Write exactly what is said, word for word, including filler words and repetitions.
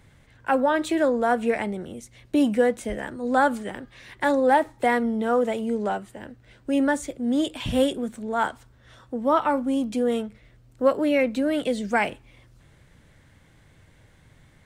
I want you to love your enemies, be good to them, love them, and let them know that you love them. We must meet hate with love. What are we doing? What we are doing is right.